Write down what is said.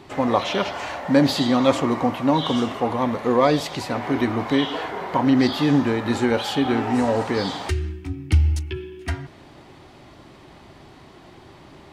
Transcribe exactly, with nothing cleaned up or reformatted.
font de la recherche, même s'il y en a sur le continent, comme le programme Arise qui s'est un peu développé par mimétisme de, des E R C de l'Union européenne.